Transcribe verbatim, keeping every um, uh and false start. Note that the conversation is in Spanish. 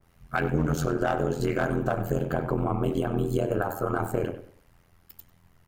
Algunos soldados llegaron tan cerca como a media milla de la zona cero.